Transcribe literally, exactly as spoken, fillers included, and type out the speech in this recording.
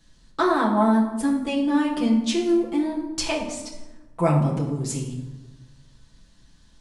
I want something I can chew and taste, grumbled the Woozy.